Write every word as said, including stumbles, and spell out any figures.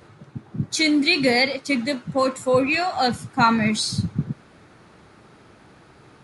Chundrigar took the portfolio of commerce.